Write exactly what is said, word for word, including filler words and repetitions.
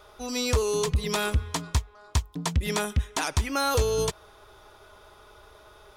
Umi oh Pima, Pima, ah Pima oh.